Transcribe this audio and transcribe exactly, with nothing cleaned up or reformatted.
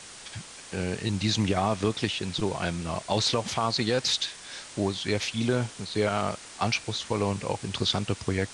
in diesem Jahr wirklich in so einer Auslaufphase jetzt, wo sehr viele, sehr anspruchsvolle und auch interessante Projekte